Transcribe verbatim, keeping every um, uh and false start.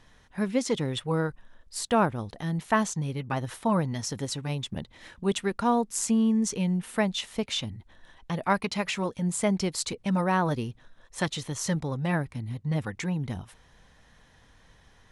Her visitors were startled and fascinated by the foreignness of this arrangement, which recalled scenes in French fiction, and architectural incentives to immorality such as the simple American had never dreamed of.